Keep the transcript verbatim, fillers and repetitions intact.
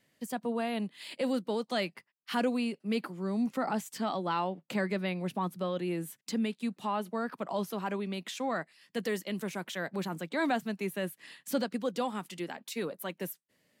to step away. And it was both like, how do we make room for us to allow caregiving responsibilities to make you pause work? But also, how do we make sure that there's infrastructure, which sounds like your investment thesis, so that people don't have to do that too? It's like this